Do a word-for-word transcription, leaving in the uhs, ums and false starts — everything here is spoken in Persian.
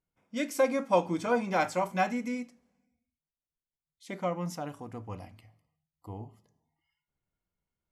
یک سگ پاکوتا این اطراف ندیدید؟ شکاربان سر خود را بلند کرد. گفت